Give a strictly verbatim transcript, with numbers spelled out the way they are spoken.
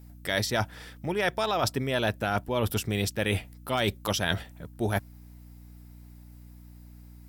hyökkäisi. Ja mulla jäi palavasti mieleen tämä puolustusministeri Kaikkosen puhe